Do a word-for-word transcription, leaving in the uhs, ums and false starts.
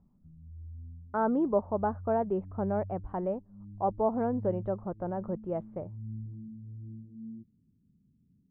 আমি বসবাস কৰা দেশখনৰ এফালে অপহৰণজনিত ঘটনা ঘটি আছে।